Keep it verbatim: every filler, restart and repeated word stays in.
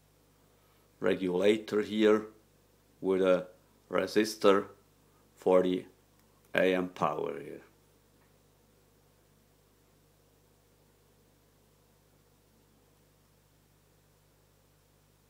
regulator here with a resistor for the A M power here.